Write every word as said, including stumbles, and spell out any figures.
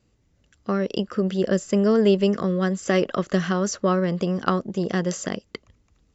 or IT could be A single living on one side of the house while renting out the other side